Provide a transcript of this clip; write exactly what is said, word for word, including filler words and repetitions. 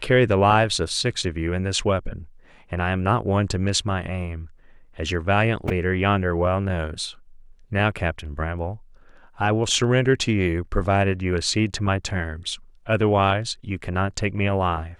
carry the lives of six of you in this weapon, and I am not one to miss my aim, as your valiant leader yonder well knows. Now, Captain Bramble, I will surrender to you, provided you accede to my terms. Otherwise, you cannot take me alive.